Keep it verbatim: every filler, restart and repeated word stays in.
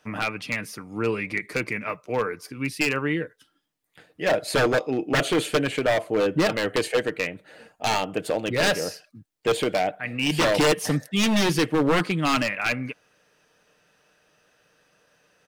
have a chance to really get cooking up forwards because we see it every year. Yeah, so let, let's just finish it off with yeah. America's favorite game. Um, that's only yes. Bigger, this or that. I need so, to get some theme music. We're working on it. I'm.